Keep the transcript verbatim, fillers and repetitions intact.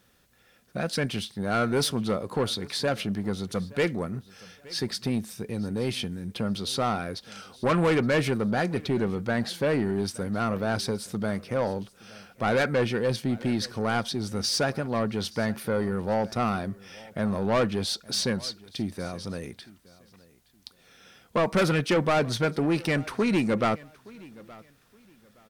That's interesting. Now, this one's, of course, an exception because it's a big one, sixteenth in the nation in terms of size. One way to measure the magnitude of a bank's failure is the amount of assets the bank held. By that measure, S V B's collapse is the second largest bank failure of all time and the largest since two thousand eight. Well, President Joe Biden spent the weekend tweeting about